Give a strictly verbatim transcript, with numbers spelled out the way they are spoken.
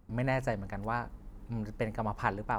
ไม่แน่ใจเหมือนกันว่ามันเป็นกรรมพันธุ์หรือเปล่า